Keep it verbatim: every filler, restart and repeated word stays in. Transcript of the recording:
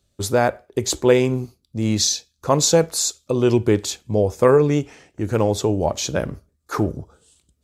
Does that explain these concepts a little bit more thoroughly? You can also watch them. Cool.